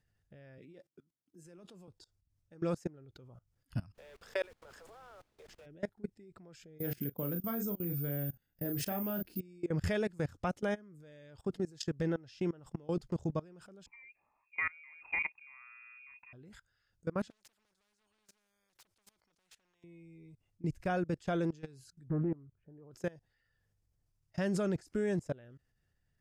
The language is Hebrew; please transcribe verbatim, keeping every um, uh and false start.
זה לא טובות. הם לא עושים לנו טובה. חלק מהחברה, יש להם אקוויטי, כמו שיש לכל אדוויזורי, והם שמה כי הם חלק ואכפת להם, וחוץ מזה שבין אנשים אנחנו מאוד מחוברים אחד לשני. ומה שאני צריך מאדוויזורי זה טובות מתי שאני נתקל בצ'אלנג'ז גדולים, שאני רוצה hands-on experience עליהם.